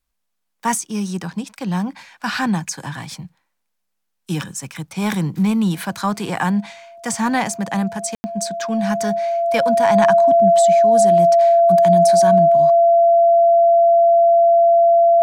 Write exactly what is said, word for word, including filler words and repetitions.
Was ihr jedoch nicht gelang, war Hannah zu erreichen. Ihre Sekretärin Nanny vertraute ihr an, dass Hannah es mit einem Patienten zu tun hatte, der unter einer akuten Psychose litt und einen Zusammenbruch.